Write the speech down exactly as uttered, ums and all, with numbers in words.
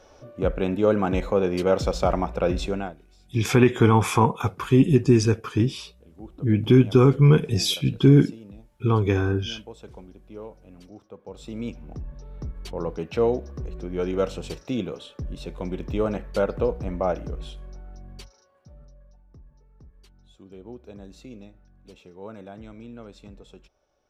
y aprendió el manejo de diversas armas tradicionales. Il fallait que l'enfant apprit et désapprit, eut deux dogmes et sut deux langages. Se convirtió en un gusto por sí mismo, por lo que Chow estudió diversos estilos y se convirtió en experto en varios. Su debut en el cine le llegó en el año mil novecientos ochenta.